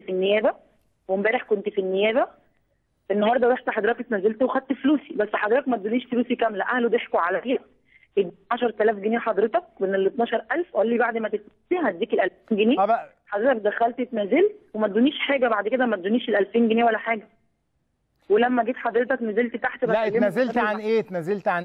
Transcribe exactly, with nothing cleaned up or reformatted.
في النيابه وامبارح كنت في النيابه. النهارده رحت حضرتك نزلت وخدت فلوسي، بس حضرتك ما ادونيش فلوسي كامله، اهله ضحكوا عليا عشرة آلاف جنيه حضرتك من ال اتناشر ألف، وقال لي بعد ما تدفعي هديك ال ألفين جنيه. حضرتك دخلت اتنازلت وما ادونيش حاجه بعد كده، ما ادونيش ال ألفين جنيه ولا حاجه. ولما جيت حضرتك نزلت تحت. لا اتنازلت عن ايه؟ اتنازلت عن